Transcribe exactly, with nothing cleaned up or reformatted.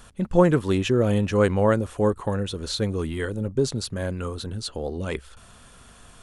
In point of leisure, I enjoy more in the four corners of a single year than a businessman knows in his whole life.